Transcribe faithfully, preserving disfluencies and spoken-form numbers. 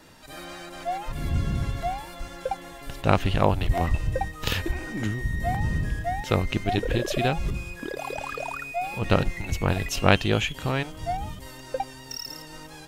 Das darf ich auch nicht machen. So, gib mir den Pilz wieder. Und da unten ist meine zweite Yoshi-Coin.